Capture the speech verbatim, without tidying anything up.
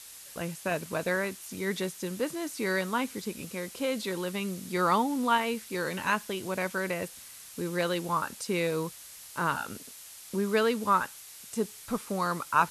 Like I said, whether it's you're just in business, you're in life, you're taking care of kids, you're living your own life, you're an athlete, whatever it is, we really want to, um, we really want to perform